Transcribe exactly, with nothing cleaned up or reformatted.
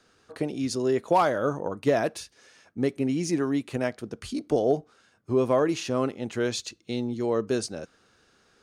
can easily acquire or get, making it easy to reconnect with the people who have already shown interest in your business.